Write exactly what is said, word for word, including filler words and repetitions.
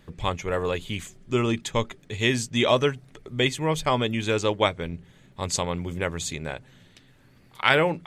punch, whatever. Like, he f- literally took his the other Mason Rudolph's helmet and used it as a weapon on someone. We've never seen that. I don't